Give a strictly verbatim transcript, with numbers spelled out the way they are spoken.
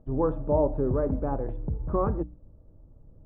The worst ball to righty batters. Cron is